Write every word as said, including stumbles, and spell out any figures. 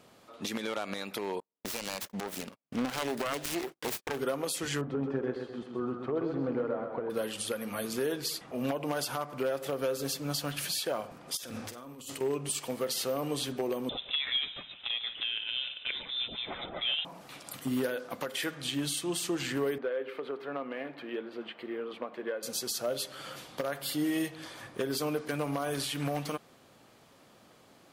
de melhoramento genético bovino? Na realidade, esse programa surgiu do interesse dos produtores em melhorar a qualidade dos animais deles. O modo mais rápido é através da inseminação artificial. Sentamos todos, conversamos e bolamos. E a partir disso surgiu a ideia de fazer o treinamento e eles adquiriram os materiais necessários para que eles não dependam mais de monta